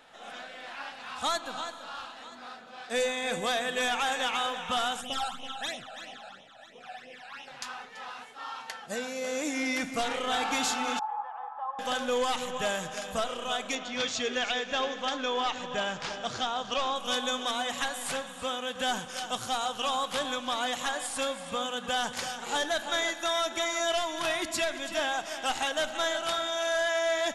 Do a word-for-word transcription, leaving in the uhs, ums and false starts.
خدم ايه ويلي على عباس ايه فرق جيوش ظل وحده فرق جيوش العدا وظل وحده خاض روض ما يحس ببرده خاض روض ما يحس ببرده حلف ما يذوق يروي كبده حلف ما يروي